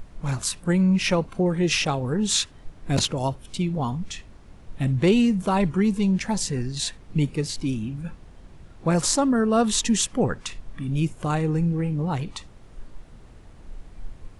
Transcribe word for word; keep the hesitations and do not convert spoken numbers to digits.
while spring shall pour his showers, as oft he wont, and bathe thy breathing tresses, meekest eve, while summer loves to sport beneath thy lingering light.